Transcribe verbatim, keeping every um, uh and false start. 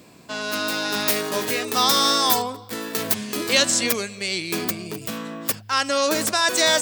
Pokemon, it's you and me. I know it's my destiny.